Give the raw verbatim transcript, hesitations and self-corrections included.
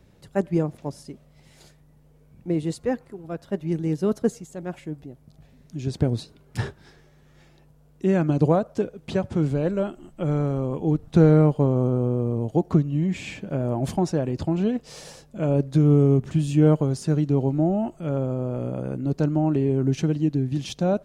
traduit en français. Mais j'espère qu'on va traduire les autres si ça marche bien. J'espère aussi. Et à ma droite, Pierre Pevel, euh, auteur euh, reconnu euh, en France et à l'étranger euh, de plusieurs séries de romans, euh, notamment les, Le Chevalier de Willstadt,